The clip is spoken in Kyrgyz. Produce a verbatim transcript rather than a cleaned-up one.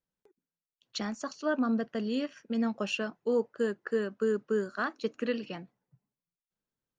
Жан сакчылар Мамбеталиев менен кошо У К К Б Бга жеткирилген.